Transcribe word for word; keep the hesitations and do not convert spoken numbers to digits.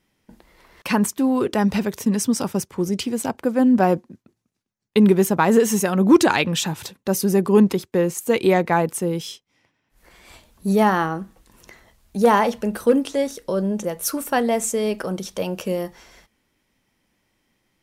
Kannst du deinem Perfektionismus auch was Positives abgewinnen? Weil in gewisser Weise ist es ja auch eine gute Eigenschaft, dass du sehr gründlich bist, sehr ehrgeizig. Ja, ja, ich bin gründlich und sehr zuverlässig und ich denke,